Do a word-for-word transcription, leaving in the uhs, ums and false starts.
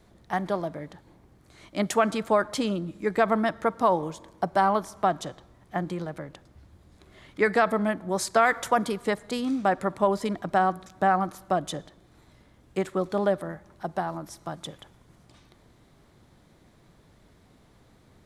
and delivered. In twenty fourteen, your government proposed a balanced budget and delivered. Your government will start twenty fifteen by proposing a balanced budget. It will deliver a balanced budget.